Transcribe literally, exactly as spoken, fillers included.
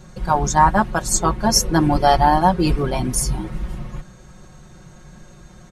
Causada per soques de moderada virulència.